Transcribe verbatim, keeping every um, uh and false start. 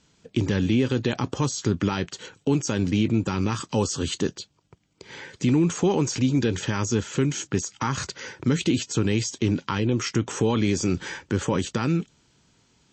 in der Lehre der Apostel bleibt und sein Leben danach ausrichtet. Die nun vor uns liegenden Verse fünf bis acht möchte ich zunächst in einem Stück vorlesen, bevor ich dann